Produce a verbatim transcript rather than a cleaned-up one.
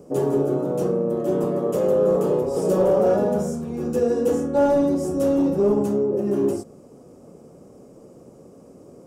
So I ask you this nicely, though it's